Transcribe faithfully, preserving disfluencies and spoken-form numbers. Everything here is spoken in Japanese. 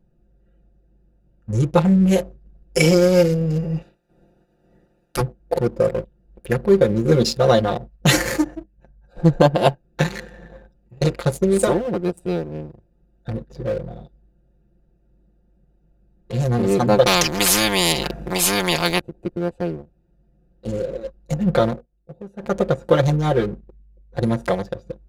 にばんめ。ええー、どこだろう。琵琶湖以外湖知らないな。え、霞が、そうですよね。あれ、違うよな。えー、なんかえー、なんか、三択。湖、湖上げてってくださいよ。えー、え、なんかあの、大阪とかそこら辺にある、ありますかもしかして。